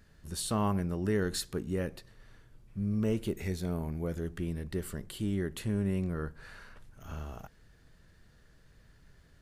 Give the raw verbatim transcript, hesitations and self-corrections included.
the song and the lyrics, but yet make it his own, whether it be in a different key or tuning or uh,